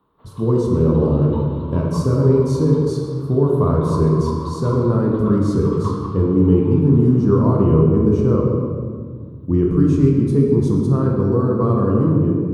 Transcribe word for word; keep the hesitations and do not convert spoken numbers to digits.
Voicemail line at seven eight six, four five six, seven nine three six, and we may even use your audio in the show. We appreciate you taking some time to learn about our union